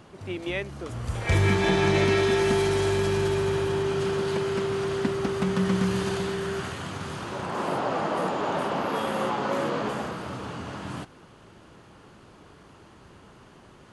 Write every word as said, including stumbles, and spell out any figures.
Sentimientos.